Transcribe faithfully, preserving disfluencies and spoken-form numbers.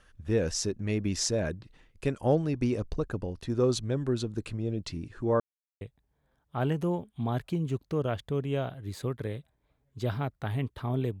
This, it may be said, can only be applicable to those members of the community who are ᱟᱞᱮ ᱫᱚ ᱢᱟᱨᱠᱤᱱ ᱡᱩᱠᱛᱚ ᱨᱟᱥᱴᱨᱚ ᱨᱮᱭᱟᱜ ᱨᱤᱥᱚᱨᱴ ᱨᱮ ᱡᱟᱦᱟᱸ ᱛᱟᱦᱮᱱ ᱴᱷᱟᱶ ᱞᱮ